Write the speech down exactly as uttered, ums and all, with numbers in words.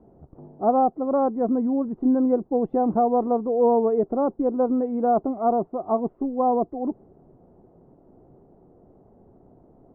Azatlyk Radiosyna ýurt içinden gelip bolşan habarlarda owa etraf yerlerinde ilatyň arasy agy suw waty urup